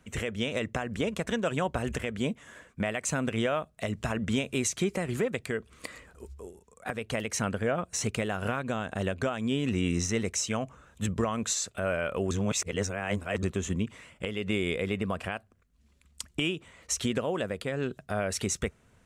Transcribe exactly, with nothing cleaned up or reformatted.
très bien, elle parle bien. Catherine Dorion parle très bien, mais Alexandria, elle parle bien. Et ce qui est arrivé avec eux, avec Alexandria, c'est qu'elle a, elle a gagné les élections du Bronx euh, aux États-Unis. Elle est des, elle est démocrate. Et ce qui est drôle avec elle, euh, ce qui est spectaculaire,